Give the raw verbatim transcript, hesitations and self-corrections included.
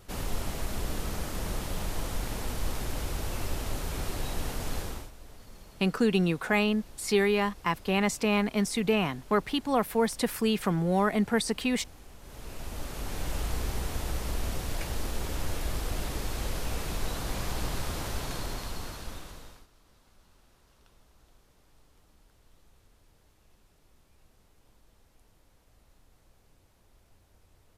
including Ukraine, Syria, Afghanistan, and Sudan, where people are forced to flee from war and persecution.